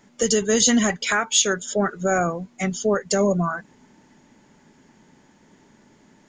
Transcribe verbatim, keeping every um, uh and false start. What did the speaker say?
The division had captured Fort Vaux and Fort Douaumont.